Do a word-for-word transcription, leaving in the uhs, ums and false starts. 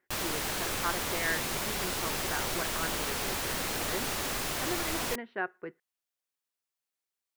He was kind of caught us there, introducing folks about what onboarding is. And then we're going to finish up with